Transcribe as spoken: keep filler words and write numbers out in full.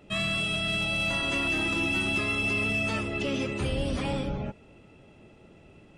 कहते हैं